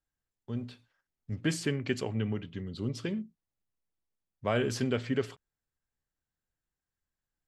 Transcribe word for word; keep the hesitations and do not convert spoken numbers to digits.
Und ein bisschen geht es auch um den Multidimensionsring, weil es sind da viele Fragen.